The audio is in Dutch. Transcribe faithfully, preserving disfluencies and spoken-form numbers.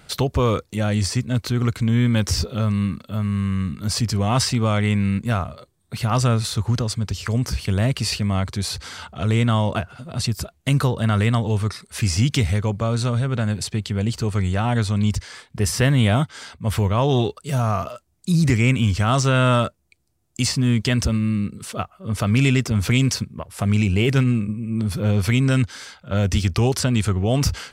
Stoppen, ja, je zit natuurlijk nu met een, een, een situatie waarin ja, Gaza zo goed als met de grond gelijk is gemaakt. Dus alleen al, als je het enkel en alleen al over fysieke heropbouw zou hebben, dan spreek je wellicht over jaren, zo niet decennia. Maar vooral, ja, iedereen in Gaza is nu, kent een, een familielid, een vriend, familieleden, uh, vrienden, uh, die gedood zijn, die verwond.